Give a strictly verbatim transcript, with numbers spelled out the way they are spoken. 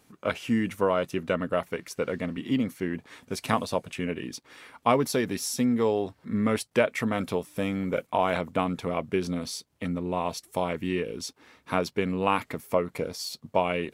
a huge variety of demographics that are going to be eating food, there's countless opportunities. I would say the single most detrimental thing that I have done to our business in the last five years has been lack of focus by